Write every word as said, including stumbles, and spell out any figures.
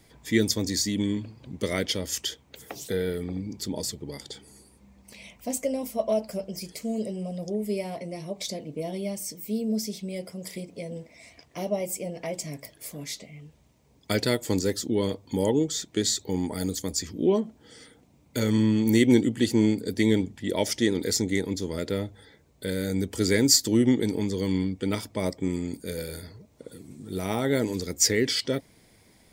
vierundzwanzig sieben Bereitschaft ähm, zum Ausdruck gebracht. Was genau vor Ort konnten Sie tun in Monrovia, in der Hauptstadt Liberias? Wie muss ich mir konkret Ihren Arbeits-, Ihren Alltag vorstellen? Alltag von sechs Uhr morgens bis um einundzwanzig Uhr. Ähm, neben den üblichen Dingen wie Aufstehen und Essen gehen und so weiter, äh, eine Präsenz drüben in unserem benachbarten äh, Lager, in unserer Zeltstadt.